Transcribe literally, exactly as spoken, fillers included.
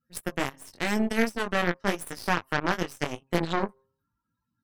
the best, and there's no better place to shop for Mother's Day than Home